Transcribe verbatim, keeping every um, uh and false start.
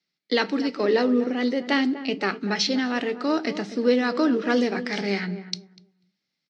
Lapurdiko lau lurraldetan eta Baxenabarreko eta Zuberoako lurralde bakarrean.